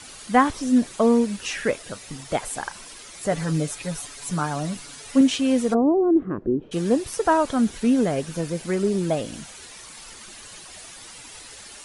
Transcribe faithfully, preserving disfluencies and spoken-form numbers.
"That is an old trick of Fidessa," said her mistress, smiling. "When she is at all unhappy, she limps about on three legs as if really lame."